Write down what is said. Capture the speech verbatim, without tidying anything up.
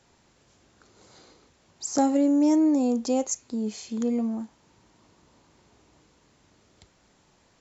современные детские фильмы